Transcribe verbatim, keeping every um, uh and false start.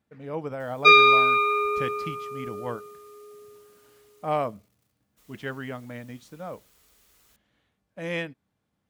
me over there, I later learned to teach me to work, um, which every young man needs to know. And